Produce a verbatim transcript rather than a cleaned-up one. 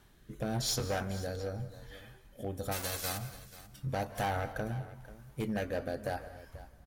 Ba-Sva-Mi-Daza, Rudra-Daza, Ba-Taraka et Nagabadha.